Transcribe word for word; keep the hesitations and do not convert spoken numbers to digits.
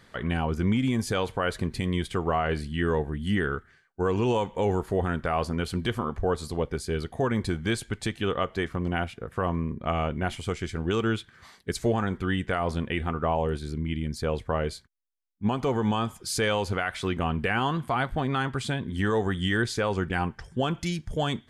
right now is the median sales price continues to rise year over year. We're a little over four hundred thousand. There's some different reports as to what this is. According to this particular update from the Nas- from uh, National Association of Realtors, it's four hundred three thousand eight hundred dollars is the median sales price. Month over month, sales have actually gone down five point nine percent. Year over year, sales are down twenty point